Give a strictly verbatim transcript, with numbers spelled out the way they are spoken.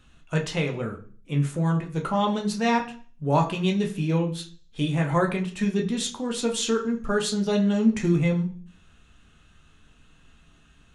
A tailor informed the commons that, walking in the fields, he had hearkened to the discourse of certain persons unknown to him,